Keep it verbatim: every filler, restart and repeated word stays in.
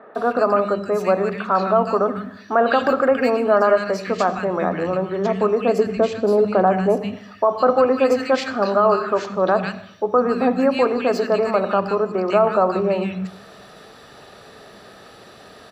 क्रमांक वरील खामगावकडून मलकापूरकडे घेऊन जाणार असल्याची बातमी मिळाली, म्हणून जिल्हा पोलीस अधीक्षक सुनील कडासने, अपर पोलीस अधीक्षक खामगाव अशोक थोरात, उपविभागीय पोलीस अधिकारी मलकापूर देवराव गावडे यांनी